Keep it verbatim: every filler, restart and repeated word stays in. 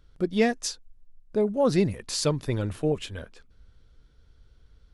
but yet there was in it something unfortunate.